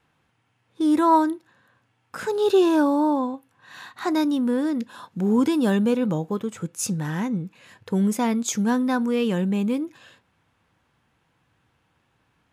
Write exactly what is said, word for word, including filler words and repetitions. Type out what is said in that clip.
이런, 큰일이에요. 하나님은 모든 열매를 먹어도 좋지만 동산 중앙나무의 열매는